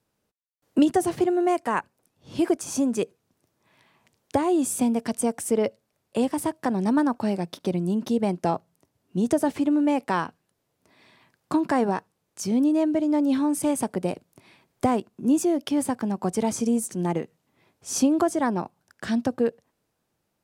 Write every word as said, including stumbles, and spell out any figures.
ミート・ザ・フィルムメーカー樋口真嗣。第一線で活躍する映画作家の生の声が聞ける人気イベント、ミート・ザ・フィルムメーカー。今回はじゅうにねんぶりの日本制作でだいにじゅうきゅうさくのゴジラシリーズとなるシン・ゴジラの監督